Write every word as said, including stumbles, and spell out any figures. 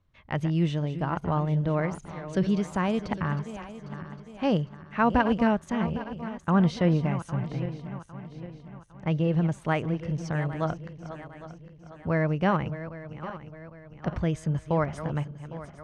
as he usually got while indoors, so he decided to ask, "Hey, how about we go outside? I want to show you guys something." I gave him a slightly concerned look. "Where are we going?" "A place in the forest that my